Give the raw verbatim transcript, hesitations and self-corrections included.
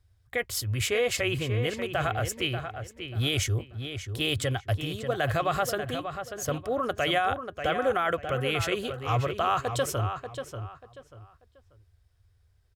Kits विशेषैः निर्मितः अस्ति येषु केचन अतीव लघवः सन्ति, सम्पूर्णतया तमिळुनाडुप्रदेशैः आवृताः च सन्ति।